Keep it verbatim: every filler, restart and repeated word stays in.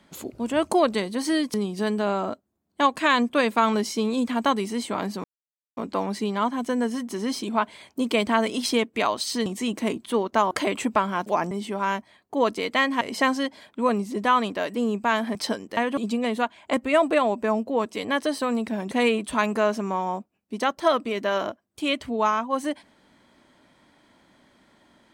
我觉得过节就是你真的要看对方的心意，他到底是喜欢什么什么东西，然后他真的是只是喜欢你给他的一些表示，你自己可以做到，可以去帮他玩。你喜欢过节，但是他像是如果你知道你的另一半很蠢的，他就已经跟你说哎，不用不用，我不用过节，那这时候你可能可以传个什么比较特别的贴图啊，或是